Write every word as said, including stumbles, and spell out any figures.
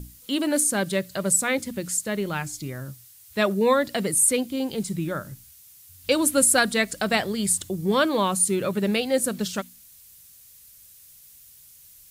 even the subject of a scientific study last year that warned of its sinking into the earth. It was the subject of at least one lawsuit over the maintenance of the structure.